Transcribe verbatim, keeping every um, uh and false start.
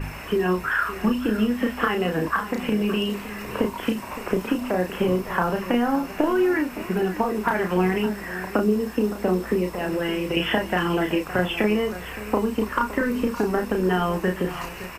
You know, we can use this time as an opportunity to, te- to teach our kids how to fail. Failure is, is an important part of learning, but many kids don't see it that way. They shut down or get frustrated. But we can talk to our kids and let them know this is